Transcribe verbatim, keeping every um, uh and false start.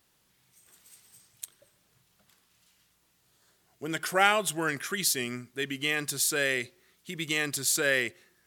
When the crowds were increasing, they began to say, he began to say,